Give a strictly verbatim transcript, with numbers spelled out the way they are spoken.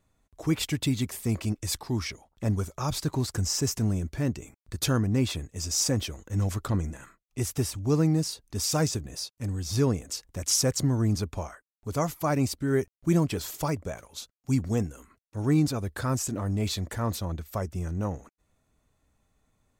Quick strategic thinking is crucial, and with obstacles consistently impending, determination is essential in overcoming them. It's this willingness, decisiveness, and resilience that sets Marines apart. With our fighting spirit, we don't just fight battles, we win them. Marines are the constant our nation counts on to fight the unknown.